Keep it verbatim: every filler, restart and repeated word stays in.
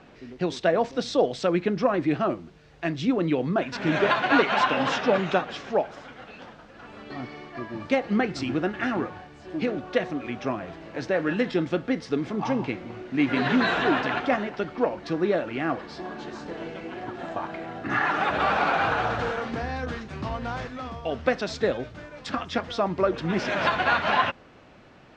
He'll stay off the sauce so he can drive you home, and you and your mate can get blitzed on strong Dutch froth. Get matey with an Arab. He'll definitely drive, as their religion forbids them from drinking, leaving you free to gannet the grog till the early hours. Fuck. Or better still, touch up some bloke's missus.